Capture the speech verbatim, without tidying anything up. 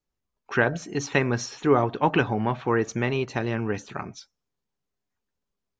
Krebs is famous throughout Oklahoma for its many Italian restaurants.